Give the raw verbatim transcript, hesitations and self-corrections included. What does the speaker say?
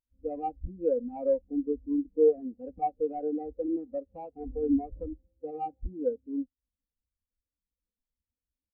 जवाब थी वियो नारो कुंभ चूंड को ऐं घर पासे वारे इलाइक़नि में बरसाति खां पोइ मौसम जवाब थी वियो